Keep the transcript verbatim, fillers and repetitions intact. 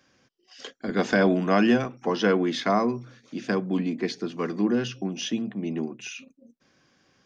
Agafeu una olla, poseu-hi sal i feu bullir aquestes verdures uns cinc minuts.